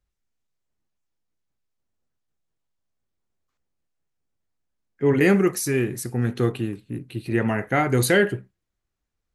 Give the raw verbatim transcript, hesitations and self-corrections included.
Eu lembro que você, você comentou que, que, que queria marcar, deu certo?